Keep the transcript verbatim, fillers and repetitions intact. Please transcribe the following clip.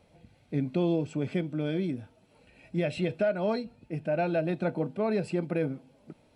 en todo su ejemplo de vida. Y allí están hoy, estarán las letras corpóreas siempre